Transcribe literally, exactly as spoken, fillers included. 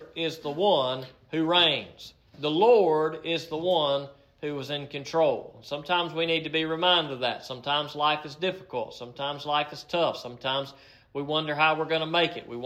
is the one who reigns. The Lord is the one who is in control. Sometimes we need to be reminded of that. Sometimes life is difficult. Sometimes life is tough. Sometimes we wonder how we're going to make it. We